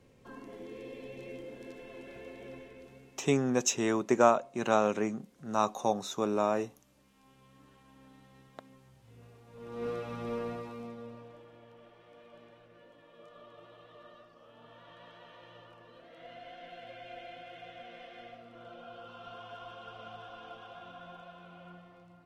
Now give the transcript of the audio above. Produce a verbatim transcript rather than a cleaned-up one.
Thing na cheu tikah i ralring naa khawng sual lai.